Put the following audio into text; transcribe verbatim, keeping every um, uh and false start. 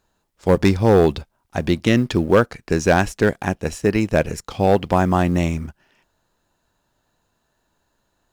For behold, I begin to work disaster at the city that is called by my name,